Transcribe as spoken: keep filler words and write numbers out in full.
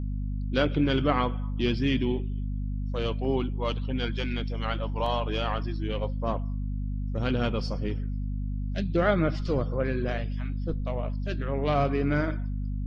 لكن البعض يزيد فيقول وأدخلنا الجنة مع الأبرار يا عزيز يا غفار، فهل هذا صحيح؟ الدعاء مفتوح ولله الحمد في الطواف، تدعو الله بما